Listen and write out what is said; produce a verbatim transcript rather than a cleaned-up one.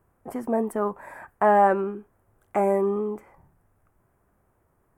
which is mental. Um, and